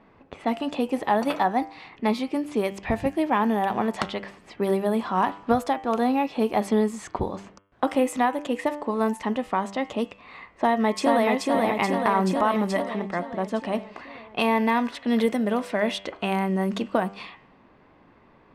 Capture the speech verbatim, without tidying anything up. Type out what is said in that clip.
Second cake is out of the oven, and as you can see, it's perfectly round and I don't want to touch it because it's really, really hot. We'll start building our cake as soon as this cools. Okay, so now the cakes have cooled and it's time to frost our cake. So I have my two so layers, two layers, and um, the bottom of it kind of broke, but that's okay. And now I'm just going to do the middle first and then keep going.